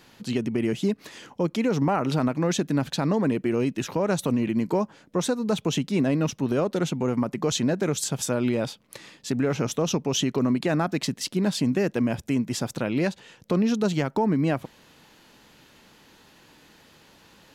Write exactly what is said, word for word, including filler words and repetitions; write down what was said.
για την περιοχή, ο κύριος Μάρλς αναγνώρισε την αυξανόμενη επιρροή της χώρας στον Ειρηνικό, προσθέτοντας πως η Κίνα είναι ο σπουδαιότερος εμπορευματικός συνεταίρος της Αυστραλίας. Συμπλήρωσε ωστόσο πως η οικονομική ανάπτυξη της Κίνας συνδέεται με αυτήν της Αυστραλίας, τονίζοντας για ακόμη μία